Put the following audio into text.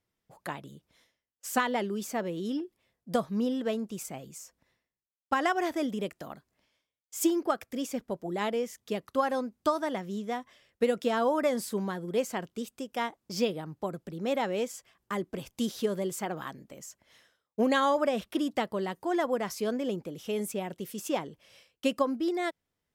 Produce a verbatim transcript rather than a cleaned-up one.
Uscari. Sala Luisa Beil, dos mil veintiséis. Palabras del director. Cinco actrices populares que actuaron toda la vida, pero que ahora en su madurez artística llegan por primera vez al prestigio del Cervantes. Una obra escrita con la colaboración de la inteligencia artificial, que combina